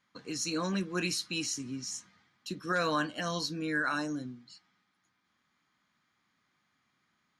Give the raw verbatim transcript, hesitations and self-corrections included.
Is the only woody species to grow on Ellesmere Island.